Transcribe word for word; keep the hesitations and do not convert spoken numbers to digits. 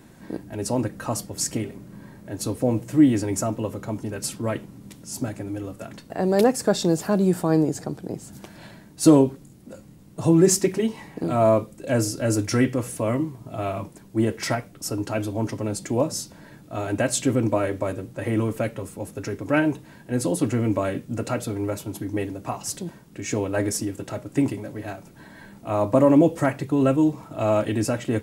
and it's on the cusp of scaling. And so Form three is an example of a company that's right smack in the middle of that. And my next question is, how do you find these companies? So holistically, mm. uh, as, as a Draper firm, uh, we attract certain types of entrepreneurs to us. Uh, and that's driven by, by the, the halo effect of, of the Draper brand. And it's also driven by the types of investments we've made in the past mm. to show a legacy of the type of thinking that we have. Uh, but on a more practical level, uh, it is actually a